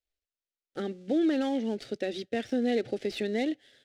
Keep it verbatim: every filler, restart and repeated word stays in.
un bon mélange entre ta vie personnelle et professionnelle